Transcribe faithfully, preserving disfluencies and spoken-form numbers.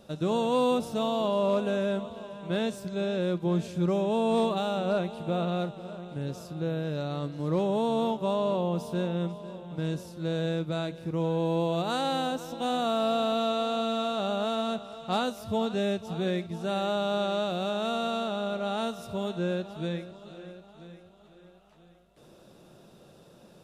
دو سالم مثل بشر و اکبر، مثل عمرو و قاسم، مثل بکر و اصغر. از خودت بگذر، از خودت بگذر.